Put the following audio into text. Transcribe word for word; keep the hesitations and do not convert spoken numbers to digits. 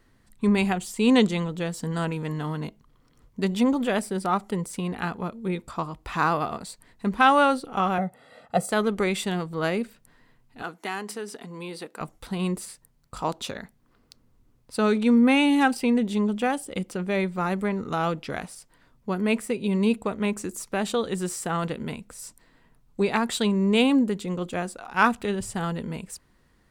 You may have seen a jingle dress and not even known it. The jingle dress is often seen at what we call powwows. And powwows are a celebration of life, of dances and music, of Plains culture. So you may have seen the jingle dress. It's a very vibrant, loud dress. What makes it unique, what makes it special is the sound it makes. We actually named the jingle dress after the sound it makes.